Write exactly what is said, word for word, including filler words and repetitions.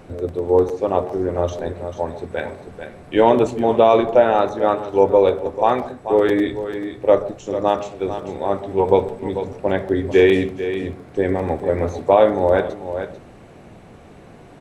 zadovoljstva napravio naš neki koncept band. I onda smo dali taj naziv Antiglobal Etnopunk, koji praktično znači da smo Antiglobal po nekoj ideji i temama kojima se bavimo,